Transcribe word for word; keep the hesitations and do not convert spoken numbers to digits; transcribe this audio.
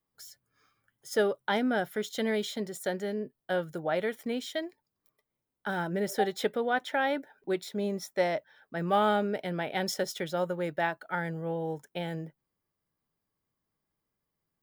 So I'm a first generation descendant of the White Earth Nation, uh, Minnesota Chippewa tribe, which means that my mom and my ancestors all the way back are enrolled, and